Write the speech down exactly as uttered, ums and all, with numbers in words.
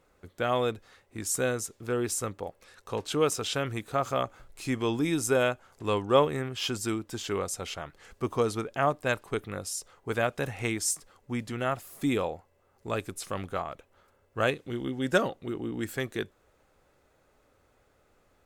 Daled, he says, very simple. Kol Teshuas Hashem hikacha ki b'li zeh lo ro'im shezu Teshuas Hashem. Because without that quickness, without that haste, we do not feel like it's from God. Right? We we, we don't. We, we we think it